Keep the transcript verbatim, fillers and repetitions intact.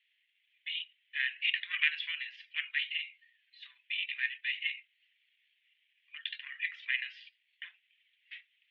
b, and a to the power minus one is one by a, so b divided by a whole to the power x minus two.